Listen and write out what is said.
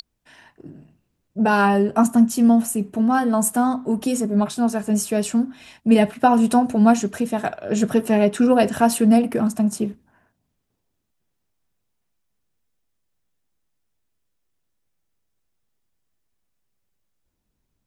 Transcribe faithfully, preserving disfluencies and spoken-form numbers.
Bah, instinctivement, c'est pour moi l'instinct, ok, ça peut marcher dans certaines situations, mais la plupart du temps, pour moi, je préfère, je préférais toujours être rationnelle que instinctive.